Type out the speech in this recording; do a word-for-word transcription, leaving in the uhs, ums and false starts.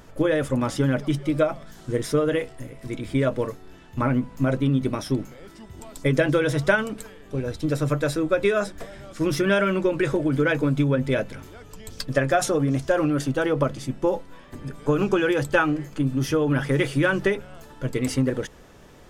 Escuela de Formación Artística del Sodre, eh, dirigida por Mar- Martín Itimazú. En tanto los stands, con las distintas ofertas educativas, funcionaron en un complejo cultural contiguo al teatro. En tal caso, Bienestar Universitario participó con un colorido stand que incluyó un ajedrez gigante perteneciente al proyecto.